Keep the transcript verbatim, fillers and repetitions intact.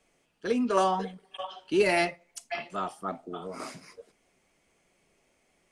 Tling tlong. Chi è? Vaffanculo.